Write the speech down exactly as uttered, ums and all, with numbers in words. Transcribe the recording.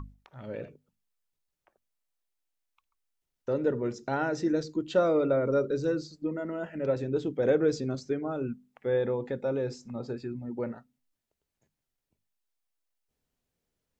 A ver. Thunderbolts. Ah, sí la he escuchado, la verdad. Esa es de una nueva generación de superhéroes, si no estoy mal. Pero ¿qué tal es? No sé si es muy buena.